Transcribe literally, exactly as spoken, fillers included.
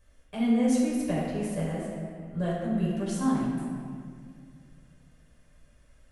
And in this respect, he says, let them be for signs.